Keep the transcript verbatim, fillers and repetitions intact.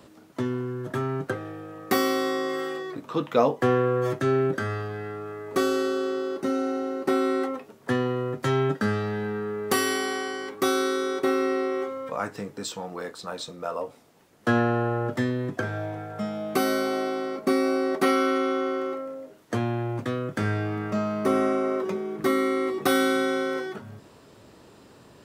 It could go. But I think this one works nice and mellow.